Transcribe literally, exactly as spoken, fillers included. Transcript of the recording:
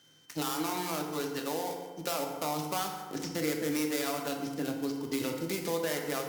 članom to je zelo ta obtožba, sicer je premier dejal, da bi se lahko zgodilo tudi to, da je dejal